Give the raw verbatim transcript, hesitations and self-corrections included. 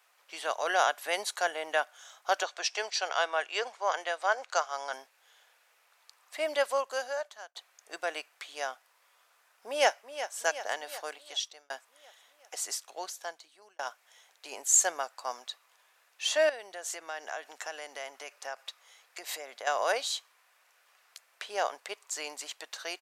Dieser olle Adventskalender hat doch bestimmt schon einmal irgendwo an der Wand gehangen. Wem der wohl gehört hat, überlegt Pia. Mir, mir, sagt mir, eine mir, fröhliche mir, Stimme. Mir, mir. Es ist Großtante Jula, die ins Zimmer kommt. Schön, dass ihr meinen alten Kalender entdeckt habt. Gefällt er euch? Pia und Pitt sehen sich betreten